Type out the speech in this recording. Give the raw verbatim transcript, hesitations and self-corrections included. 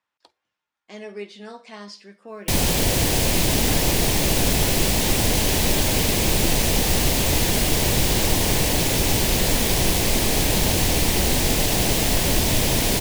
An original cast recording.